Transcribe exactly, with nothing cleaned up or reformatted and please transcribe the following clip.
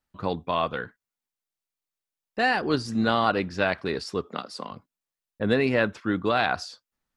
called Bother. That was not exactly a Slipknot song. And then he had Through Glass,